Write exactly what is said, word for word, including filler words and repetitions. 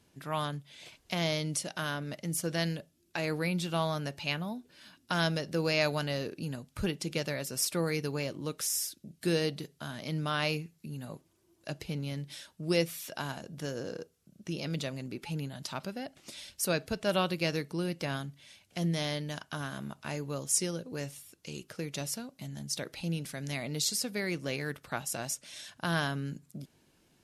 drawn. And, um, and so then I arrange it all on the panel, um, the way I want to, you know, put it together as a story, the way it looks good, uh, in my, you know, opinion with, uh, the, the image I'm going to be painting on top of it. So I put that all together, glue it down, and then, um, I will seal it with a clear gesso and then start painting from there. And it's just a very layered process. Um,